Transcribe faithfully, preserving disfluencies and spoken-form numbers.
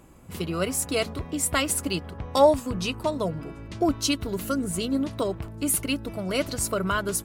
inferior esquerdo está escrito Ovo de Colombo. O título fanzine no topo, escrito com letras formadas